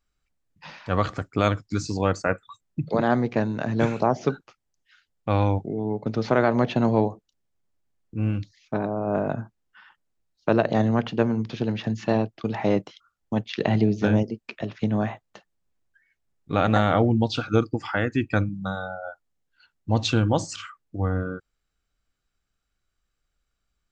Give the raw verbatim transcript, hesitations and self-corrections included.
يا بختك، لا انا كنت لسه صغير ساعتها. وانا عمي كان اهلاوي متعصب، اه. وكنت بتفرج على الماتش انا وهو. امم. ف... فلا يعني الماتش ده من الماتشات اللي مش هنساها طول حياتي، ماتش الاهلي أيوة. والزمالك ألفين وواحد. لا انا اول ماتش حضرته في حياتي كان آه، ماتش مصر و...